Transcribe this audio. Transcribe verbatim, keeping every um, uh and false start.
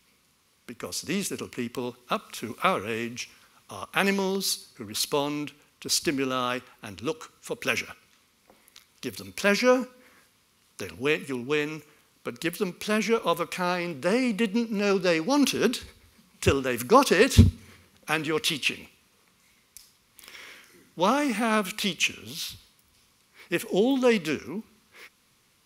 Because these little people, up to our age, are animals who respond to stimuli and look for pleasure. Give them pleasure, they'll win, you'll win, but give them pleasure of a kind they didn't know they wanted till they've got it, and you're teaching. Why have teachers if all they do